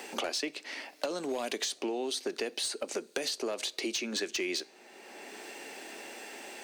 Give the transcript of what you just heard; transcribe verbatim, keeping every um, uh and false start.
Classic, Ellen White explores the depths of the best-loved teachings of Jesus.